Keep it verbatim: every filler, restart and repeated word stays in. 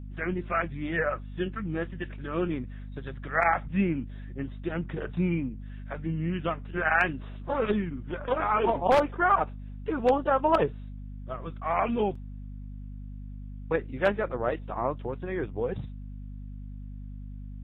seventy-five years, simple methods of cloning, such as grafting and stem cutting, have been used on plants. Oh, oh, holy crap! Dude, what was that voice? That was Arnold. Wait, you guys got the rights to Arnold Schwarzenegger's voice?